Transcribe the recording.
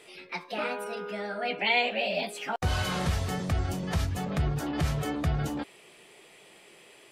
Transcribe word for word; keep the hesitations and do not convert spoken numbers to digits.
I've got to go away, baby, it's cold.